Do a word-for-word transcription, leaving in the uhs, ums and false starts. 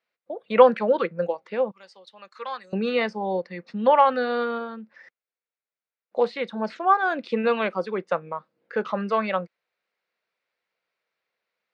어 이런 경우도 있는 것 같아요. 그래서 저는 그런 의미에서 되게 분노라는 것이 정말 수많은 기능을 가지고 있지 않나. 그 감정이랑